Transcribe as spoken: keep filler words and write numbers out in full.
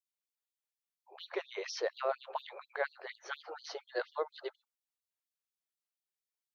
Comunque di esse avranno poi un grado realizzato una simile forma di